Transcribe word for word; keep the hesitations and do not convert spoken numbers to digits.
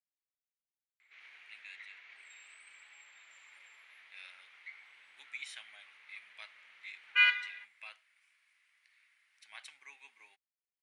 Ini gajah. Ya, gue bisa main E empat, D empat, C empat, macem-macem bro gue bro.